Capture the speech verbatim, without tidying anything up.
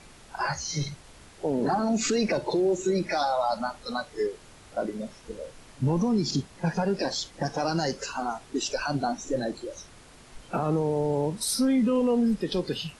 足、うん、軟水か硬水かはなんとなくありますけど、喉に引っかかるか引っかからないかってしか判断してない気がする。あのー、水道の水ってちょっと引っ